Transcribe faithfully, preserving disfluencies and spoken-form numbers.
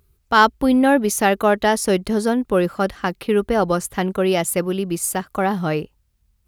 পাপ পুণ্যৰ বিচাৰকৰ্তা চৈধ্যজন পৰিষদ সাক্ষীৰূপে অৱস্থান কৰি আছে বুলি বিশ্বাস কৰা হয়